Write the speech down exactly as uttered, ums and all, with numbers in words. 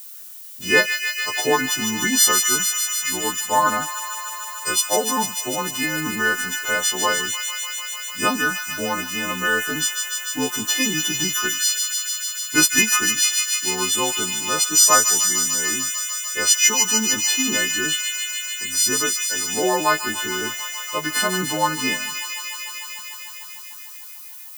Yet, according to new researcher George Barna, as older born-again Americans pass away, younger born-again Americans will continue to decrease. This decrease will result in less disciples being made, as children and teenagers exhibit a lower likelihood of becoming born again.